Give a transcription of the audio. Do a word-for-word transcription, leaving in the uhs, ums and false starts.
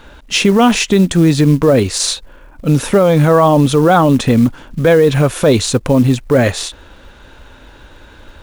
She rushed into his embrace, and throwing her arms around him, buried her face upon his breast.